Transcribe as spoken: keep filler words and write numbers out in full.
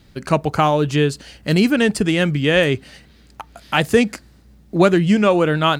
a couple colleges, and even into the N B A. I think whether you know it or not,